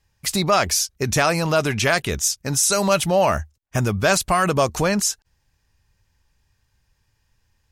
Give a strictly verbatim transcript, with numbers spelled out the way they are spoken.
sixty bucks, Italian leather jackets, and so much more. And the best part about Quince,